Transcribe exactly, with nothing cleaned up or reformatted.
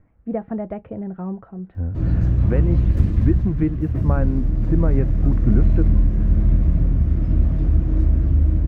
wieder von der Decke in den Raum kommt. Ja. Wenn ich wissen will, ist mein Zimmer jetzt gut gelüftet,